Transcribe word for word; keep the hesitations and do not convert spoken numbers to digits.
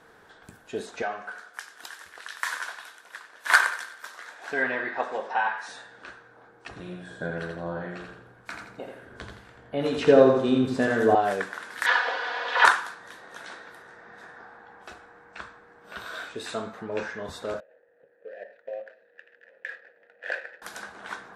just junk. They're in every couple of packs. Game Center Live. Yeah. N H L Game Center Live. Just some promotional stuff.